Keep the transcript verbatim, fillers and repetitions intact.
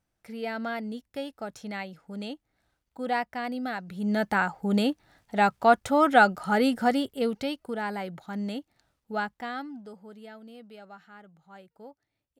क्रियामा निकै कठिनाइ हुने, कुराकानीमा भिन्नता हुने र कठोर र घरीघरी एउटै कुरालाई भन्ने वा काम दोहोऱ्याउने व्यवहार भएको